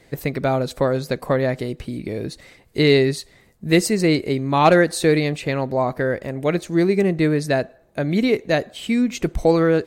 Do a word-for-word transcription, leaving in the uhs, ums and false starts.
to think about as far as the cardiac A P goes is this is a, a moderate sodium channel blocker, and what it's really going to do is that immediate, that huge depolar,